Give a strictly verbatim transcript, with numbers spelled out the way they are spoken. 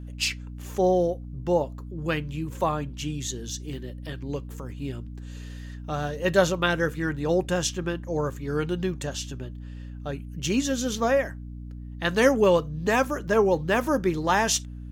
full book when you find Jesus in it and look for him. Uh, it doesn't matter if you're in the Old Testament or if you're in the New Testament. Uh, Jesus is there. And there will never, there will never be last